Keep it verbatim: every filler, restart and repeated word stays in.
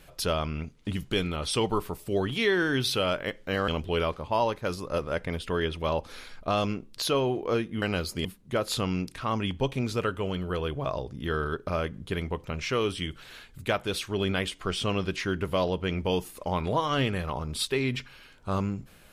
Um, you've been uh, sober for four years. Uh, Aaron, unemployed alcoholic, has uh, that kind of story as well. Um, so uh, you're as the, you've got some comedy bookings that are going really well. You're uh, getting booked on shows. You, you've got this really nice persona that you're developing both online and on stage. Um,